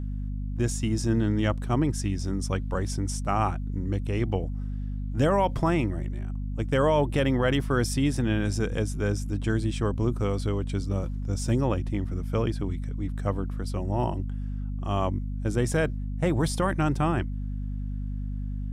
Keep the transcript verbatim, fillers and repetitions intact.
this season and the upcoming seasons, like Bryson Stott and Mick Abel, they're all playing right now. Like, they're all getting ready for a season, and as as, as the Jersey Shore Bluecoats, which is the, the single A team for the Phillies, who we, we've covered for so long, um, as they said, hey, we're starting on time.